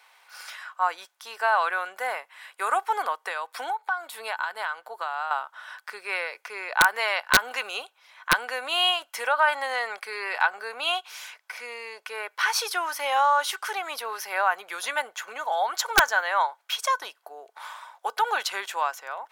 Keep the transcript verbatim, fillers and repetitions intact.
아, 잊기가 어려운데 여러분은 어때요? 붕어빵 중에 안에 앙꼬가 그게 그 안에 앙금이 앙금이 들어가 있는 그 앙금이 그게 팥이 좋으세요? 슈크림이 좋으세요? 아니면 요즘엔 종류가 엄청나잖아요. 피자도 있고. 어떤 걸 제일 좋아하세요?